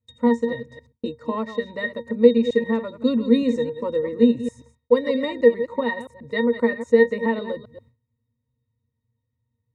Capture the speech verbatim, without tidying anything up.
President, he cautioned that the committee should have a good reason for the release. When they made the request, Democrats said they had a